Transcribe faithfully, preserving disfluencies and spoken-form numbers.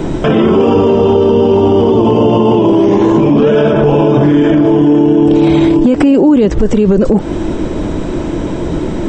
Який уряд потрібен у